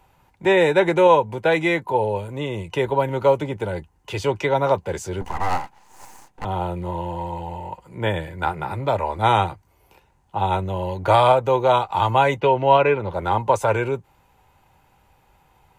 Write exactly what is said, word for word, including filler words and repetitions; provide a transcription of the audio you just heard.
で、だけど、舞台稽古に、稽古場に向かうときってのは、化粧気がなかったりするから、あのー、ねえ、な、なんだろうな。あの、ガードが甘いと思われるのかナンパされる